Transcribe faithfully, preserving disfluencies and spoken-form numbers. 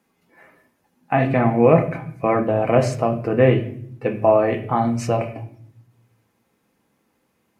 "I can work for the rest of today," the boy answered.